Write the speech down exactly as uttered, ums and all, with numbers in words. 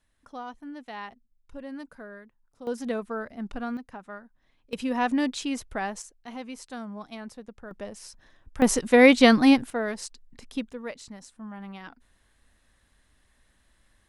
Cloth in the vat, put in the curd, close it over, and put on the cover. If you have no cheese press, a heavy stone will answer the purpose. Press it very gently at first to keep the richness from running out.